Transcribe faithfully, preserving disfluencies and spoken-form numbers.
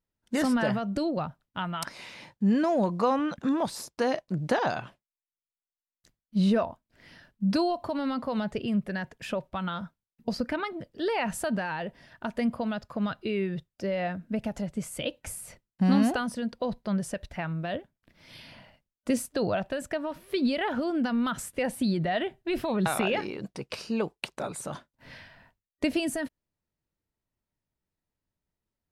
Just som det. Är vad då, Anna? Någon måste dö. Ja, då kommer man komma till internetshopparna och så kan man läsa där att den kommer att komma ut eh, vecka trettiosex, mm. någonstans runt åttonde september. Det står att det ska vara fyrahundra mastiga sidor. Vi får väl ja, se. Det är ju inte klokt alltså. Det finns en